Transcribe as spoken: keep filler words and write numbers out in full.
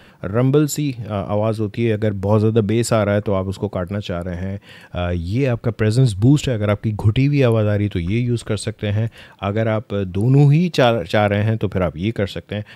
Rumble सी आवाज़ होती है। अगर बहुत ज़्यादा बेस आ रहा है तो आप उसको काटना चाह रहे हैं। ये आपका प्रेजेंस बूस्ट है। अगर आपकी घुटी हुई आवाज़ आ रही है तो ये यूज़ कर सकते हैं। अगर आप दोनों ही चाह चाह रहे हैं तो फिर आप ये कर सकते हैं।